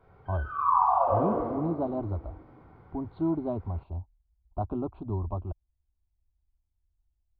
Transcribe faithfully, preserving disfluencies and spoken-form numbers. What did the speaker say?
हय, न्हीद उणी जाल्यार जाता, पूण चड जायत मातशें, ताका लक्ष दवरपाक लाय.